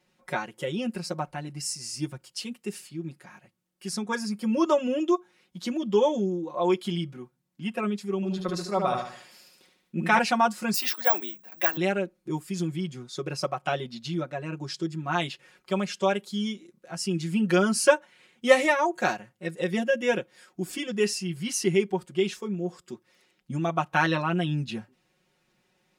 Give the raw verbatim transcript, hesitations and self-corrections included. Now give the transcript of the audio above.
cara, que aí entra essa batalha decisiva, que tinha que ter filme, cara. Que são coisas assim, que mudam o mundo e que mudou o, o equilíbrio. Literalmente virou o mundo de cabeça para baixo. Um cara chamado Francisco de Almeida. A galera, eu fiz um vídeo sobre essa batalha de Dio, a galera gostou demais, porque é uma história que, assim, de vingança, e é real, cara, é, é verdadeira. O filho desse vice-rei português foi morto em uma batalha lá na Índia.